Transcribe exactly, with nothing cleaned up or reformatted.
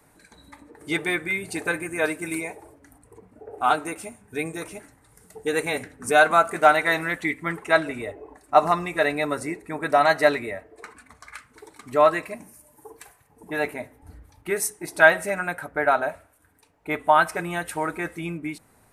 ये बेबी चित्र की तैयारी के लिए है। आँख देखें, रिंग देखें, ये देखें ज़हरबाद के दाने का इन्होंने ट्रीटमेंट क्या लिया है। अब हम नहीं करेंगे मज़ीद क्योंकि दाना जल गया है। जौ देखें, ये देखें किस स्टाइल से इन्होंने खप्पे डाला है कि पांच कनियाँ छोड़ के तीन बीच